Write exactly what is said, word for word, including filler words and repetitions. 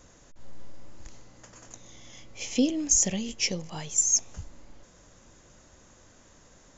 фильм с рэйчел вайс